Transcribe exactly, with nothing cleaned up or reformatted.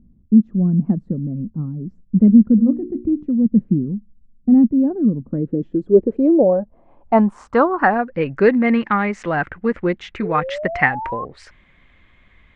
Each one had so many eyes that he could look at the teacher with a few, and at the other little crayfishes with a few more, and still have a good many eyes left with which to watch the tadpoles.